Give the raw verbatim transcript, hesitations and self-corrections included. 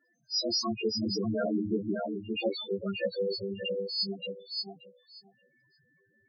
cinq cent soixante-neuf, deux cent quatre-vingt-quatorze,